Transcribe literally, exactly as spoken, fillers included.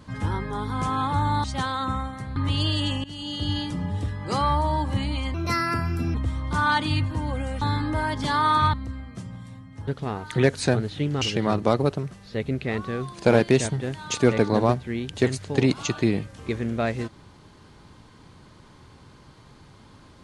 Лекция Шримад Бхагаватам, вторая песня, четвертая глава, текст три и четыре.